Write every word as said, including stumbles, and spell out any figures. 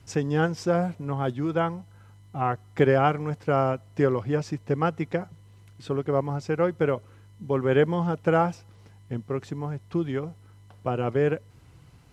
enseñanzas nos ayudan a crear nuestra teología sistemática. Eso es lo que vamos a hacer hoy, pero volveremos atrás en próximos estudios para ver